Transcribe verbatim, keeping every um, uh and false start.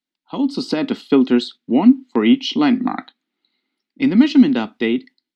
I also set the filters one for each landmark. In the measurement update,